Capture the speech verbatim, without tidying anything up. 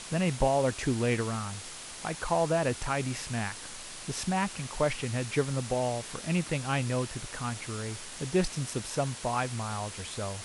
then a ball or two later on. I call that a tidy smack. The smack in question had driven the ball, for anything I know to the contrary, a distance of some five miles or so.